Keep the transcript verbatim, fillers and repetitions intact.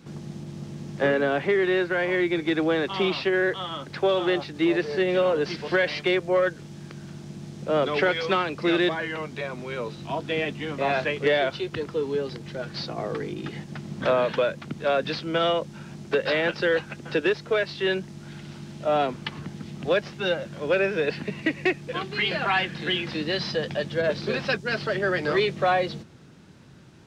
And uh, here it is right here. You're going to get to win a t-shirt, a twelve inch Adidas single, this fresh skateboard. Uh, no trucks wheels. Not included. You gotta buy your own damn wheels. All day at June. Yeah, it's yeah. too cheap to include wheels and trucks. Sorry. Uh, but uh, just mail the answer to this question. Um, what's the, what is it? The free prize to, to this uh, address. To this address right here, right now. Free prize.